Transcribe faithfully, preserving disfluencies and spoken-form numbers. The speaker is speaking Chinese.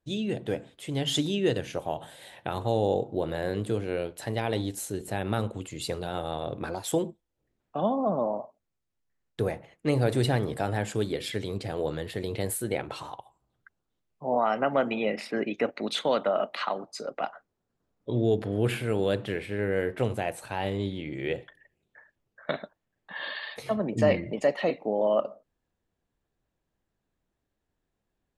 一月，对，去年十一月的时候，然后我们就是参加了一次在曼谷举行的马拉松。哦，对，那个就像你刚才说，也是凌晨，我们是凌晨四点跑。哇，那么你也是一个不错的跑者吧？我不是，我只是重在参与。那么你在嗯，你在泰国